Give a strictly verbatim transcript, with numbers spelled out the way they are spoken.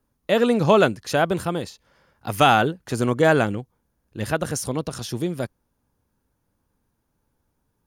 ארלינג הולנד, כשהיה בן חמש. אבל, כשזה נוגע לנו, לאחד החסכונות החשובים וה...